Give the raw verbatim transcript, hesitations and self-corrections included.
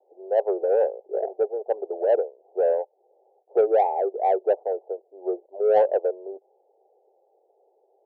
never there. Yeah. And doesn't come to the wedding. So, so yeah, I, I definitely think he was more of a niche